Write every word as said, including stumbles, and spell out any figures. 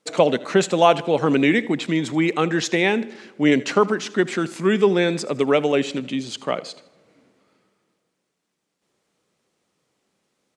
It's called a Christological hermeneutic, which means we understand, we interpret Scripture through the lens of the revelation of Jesus Christ.